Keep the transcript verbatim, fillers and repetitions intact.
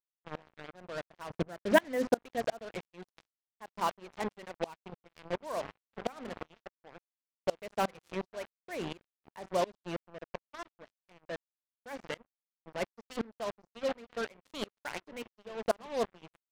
a member of the House of Representatives, but because other issues have caught the attention of Washington and the world, predominantly, of course, focused on issues like trade, as well as geopolitical conflict. And the president, who likes to see himself as deal maker in chief, tries to make deals on all of these